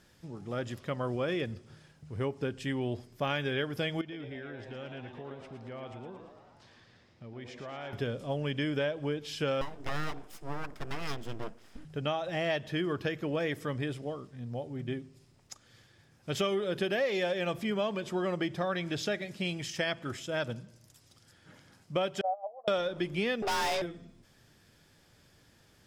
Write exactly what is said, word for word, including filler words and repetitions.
We're glad you've come our way, and we hope that you will find that everything we do here is done in accordance with God's Word. Uh, we strive to only do that which uh, God's Word commands, and to, to not add to or take away from His Word in what we do. And so uh, today, uh, in a few moments, we're going to be turning to Second Kings chapter seven. But uh, I want to begin by